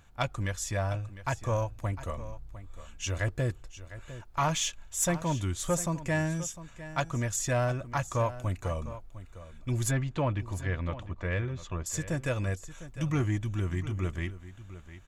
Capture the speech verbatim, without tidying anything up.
à commercial accor point com. Je répète, H cinquante-deux soixante-quinze à commercial accor point com. Nous vous invitons à découvrir notre hôtel sur le site internet w w w